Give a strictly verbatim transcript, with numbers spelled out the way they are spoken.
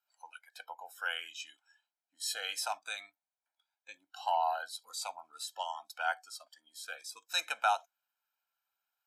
like a typical phrase, you, you say something, then you pause, or someone responds back to something you say. So think about